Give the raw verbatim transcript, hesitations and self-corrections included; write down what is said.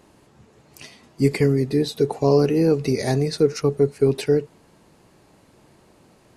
You can reduce the quality of the anisotropic filter